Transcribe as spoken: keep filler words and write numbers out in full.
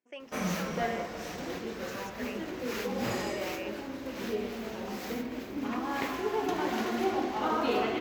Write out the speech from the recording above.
Thank you so much. This was great. Bye.